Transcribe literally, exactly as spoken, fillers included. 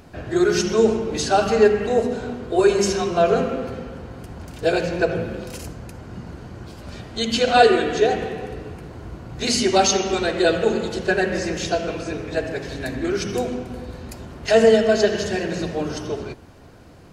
Görüştük, misafir ettik, o insanların davetinde bulunduk. İki ay önce D C Washington'a geldik, iki tane bizim ştatımızın milletvekiliyle görüştük. Teze yapacak işlerimizi konuştuk.